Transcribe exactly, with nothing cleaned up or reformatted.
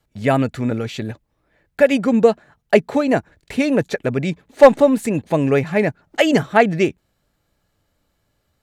ꯌꯥꯝꯅ ꯊꯨꯅ ꯂꯣꯏꯁꯤꯜꯂꯨ! ꯀꯔꯤꯒꯨꯝꯕ ꯑꯩꯈꯣꯏꯅ ꯊꯦꯡꯅ ꯆꯠꯂꯕꯗꯤ ꯐꯝꯐꯝꯁꯤꯡ ꯐꯪꯂꯣꯏ ꯍꯥꯏꯅ ꯑꯩꯅ ꯍꯥꯏꯗꯨꯗꯤ꯫